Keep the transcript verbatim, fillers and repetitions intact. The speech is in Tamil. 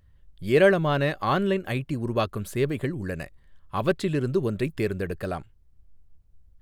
ஏராளமான ஆன்லைன் ஐடி உருவாக்கும் சேவைகள் உள்ளன, அவற்றிலிருந்து ஒன்றைத் தேர்ந்தெடுக்கலாம்.